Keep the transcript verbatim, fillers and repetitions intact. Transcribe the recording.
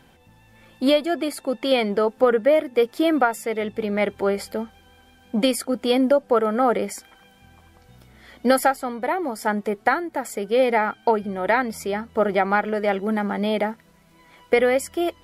y ellos discutiendo por ver de quién va a ser el primer puesto, discutiendo por honores. Nos asombramos ante tanta ceguera o ignorancia, por llamarlo de alguna manera, pero es que